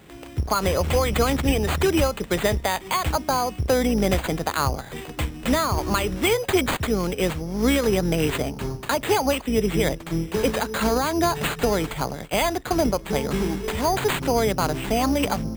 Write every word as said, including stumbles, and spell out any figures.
Kwame Ofori joins me in the studio to present that at about thirty minutes into the hour. Now, my vintage tune is really amazing. I can't wait for you to hear it. It's a Karanga storyteller and a kalimba player who tells a story about a family of